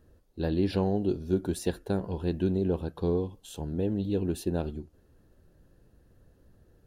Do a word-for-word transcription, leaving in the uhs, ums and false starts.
La légende veut que certains auraient donné leur accord sans même lire le scénario.